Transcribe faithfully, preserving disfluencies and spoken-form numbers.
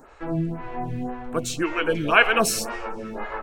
But you will enliven us